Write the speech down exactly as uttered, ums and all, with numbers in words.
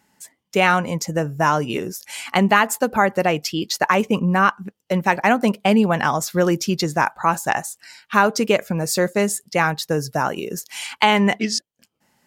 down into the values. And that's the part that I teach that I think not, in fact, I don't think anyone else really teaches that process, how to get from the surface down to those values. And is